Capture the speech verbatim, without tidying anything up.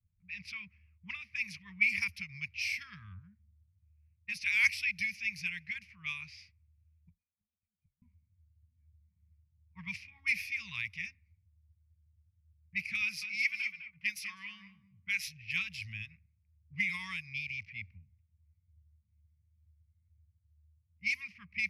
And so one of the things where we have to mature is to actually do things that are good for us, or before we feel like it, because even against our own best judgment, we are a needy people. Even for people